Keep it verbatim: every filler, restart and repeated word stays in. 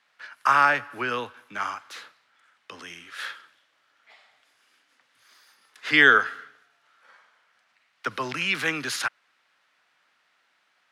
I will not believe. Here, the believing disciples